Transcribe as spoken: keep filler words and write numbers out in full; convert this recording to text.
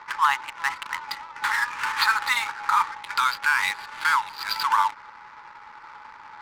Client investment. Sentiga, those days, films used to run